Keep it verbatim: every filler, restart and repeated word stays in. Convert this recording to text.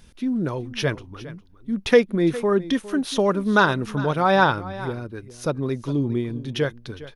Do you know, gentlemen, you take me for a different sort of man from what I am, he added, suddenly gloomy and dejected.